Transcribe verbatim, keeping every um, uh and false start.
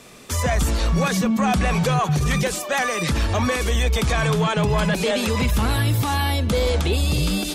What's your problem, girl? You can spell it, or maybe you can call it one on one. Baby, you'll be fine, fine, baby.